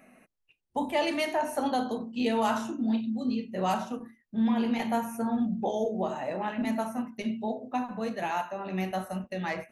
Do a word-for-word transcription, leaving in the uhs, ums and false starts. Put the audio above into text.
Porque a alimentação da Turquia eu acho muito bonita, eu acho uma alimentação boa, é uma alimentação que tem pouco carboidrato, é uma alimentação que tem mais